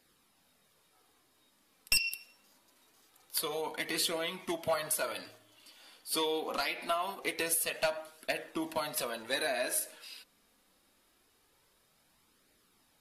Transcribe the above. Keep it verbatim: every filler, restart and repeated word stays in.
So it is showing two point seven. So right now it is set up at two point seven, whereas